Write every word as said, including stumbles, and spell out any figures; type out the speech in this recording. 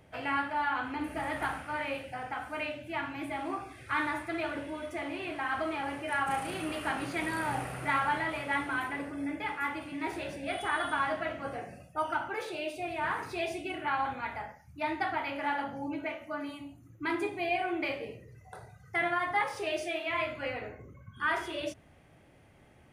ఇలాగా అమ్మాం కదా, తక్కువ రేట్ తక్కువ రేట్కి అమ్మేసాము, ఆ నష్టం ఎవరు కూర్చాలి, లాభం ఎవరికి రావాలి, మీ కమిషన్ రావాలా లేదా అని మాట్లాడుకుంటుంటే అది విన్న శేషయ్య చాలా బాధపడిపోతాడు. ఒకప్పుడు శేషయ్య శేషగిరి రావు అనమాట. ఎంత పది ఎకరాల భూమి పెట్టుకొని మంచి పేరు ఉండేది. తర్వాత శేషయ్య అయిపోయాడు. ఆ శేష